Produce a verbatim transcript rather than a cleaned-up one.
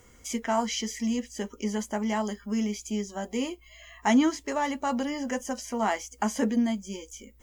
секал счастливцев и заставлял их вылезти из воды, они успевали побрызгаться всласть, особенно дети.